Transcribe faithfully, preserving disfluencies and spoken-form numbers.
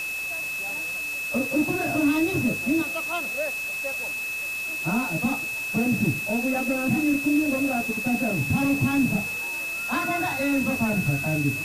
Ruhanize. Ah, apa? Permisi. Oh, ya berarti ini kunjung kami ratu kita cari. Cari kansa. Apa nak eh berkansa tadi?